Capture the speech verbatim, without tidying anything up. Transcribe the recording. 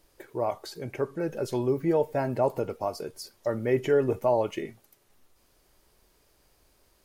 rocks, interpreted as alluvial fan delta deposits, are major lithology.